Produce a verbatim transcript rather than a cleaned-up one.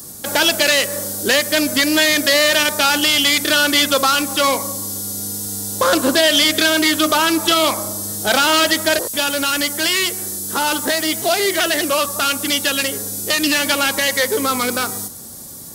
कल करे, लेकिन जिन्हें देर अकाली लीडरां दी जुबान चों, पंथ दे लीडरां दी जुबान चों राज कर गल ना निकली, खालसे दी कोई गल हिंदुस्तान च नहीं चलनी। इन्नियां गल्लां कह के क्षमा मंगदा।